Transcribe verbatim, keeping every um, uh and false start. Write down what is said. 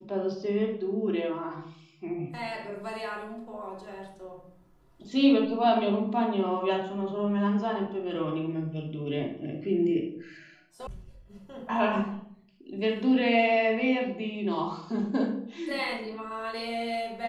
toste verdure, ma... mm. Eh, per variare un po', certo. Sì, perché poi al mio compagno piacciono solo melanzane e peperoni come verdure, eh, quindi So- ah, verdure verdi no. Senti, ma le